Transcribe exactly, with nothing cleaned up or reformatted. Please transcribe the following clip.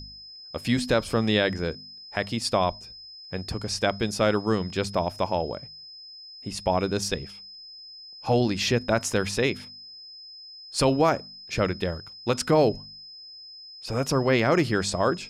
A few steps from the exit, Hecky stopped and took a step inside a room just off the hallway. He spotted a safe. Holy shit, that's their safe. So what? Shouted Derek. Let's go. So that's our way out of here, Sarge.